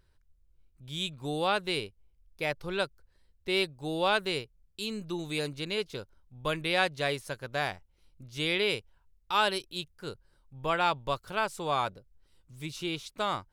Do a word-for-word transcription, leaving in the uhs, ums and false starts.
गी गोवा दे कैथोलिक ते गोवा दे हिंदू व्यंजनें च बंडेआ जाई सकदा ऐ, जेह्‌ड़े हर इक बड़ा बक्खरा सोआद, विशेशतां